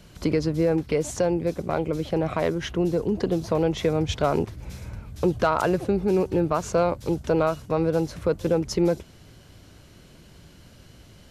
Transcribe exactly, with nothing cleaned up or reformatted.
Also wir haben gestern, wir waren glaube ich eine halbe Stunde unter dem Sonnenschirm am Strand und da alle fünf Minuten im Wasser und danach waren wir dann sofort wieder am Zimmer.